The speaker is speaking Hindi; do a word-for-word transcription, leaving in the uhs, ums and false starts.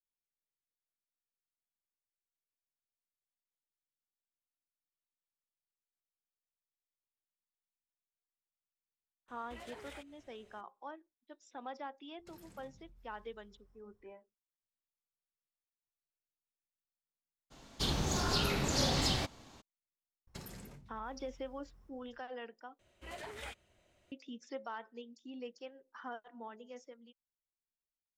हाँ, ये तो तुमने सही कहा। और जब समझ आती है तो वो पल सिर्फ यादें बन चुके होते हैं। हाँ, जैसे वो स्कूल का लड़का, ठीक से बात नहीं की लेकिन हर मॉर्निंग असेंबली